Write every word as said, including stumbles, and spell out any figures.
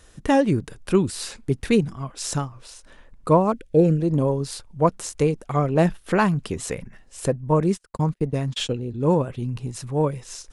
Tell you the truth between ourselves, God only knows what state our left flank is in, said Boris confidentially, lowering his voice.